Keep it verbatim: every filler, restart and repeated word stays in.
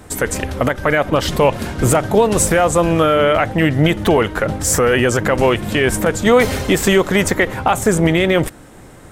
статье. Однако понятно, что закон связан отнюдь не только с языковой статьей и с ее критикой, а с изменением